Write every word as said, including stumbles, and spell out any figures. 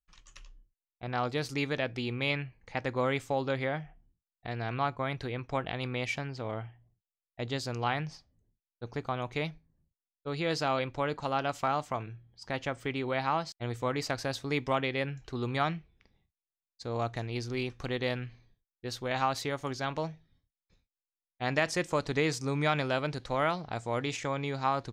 And I'll just leave it at the main category folder here. And I'm not going to import animations or edges and lines. So click on OK. So here's our imported Collada file from SketchUp three D Warehouse. And we've already successfully brought it in to Lumion. So I can easily put it in this warehouse here, for example. And that's it for today's Lumion eleven tutorial. I've already shown you how to